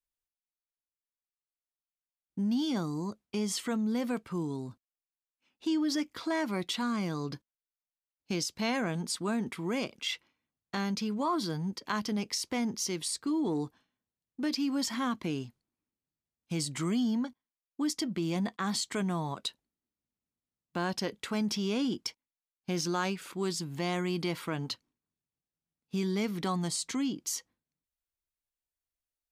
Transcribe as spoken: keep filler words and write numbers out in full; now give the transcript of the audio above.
Neil is from Liverpool. He was a clever child. His parents weren't rich, and he wasn't at an expensive school, but he was happy. His dream was to be an astronaut. But at twenty-eight, his life was very different. He lived on the streets.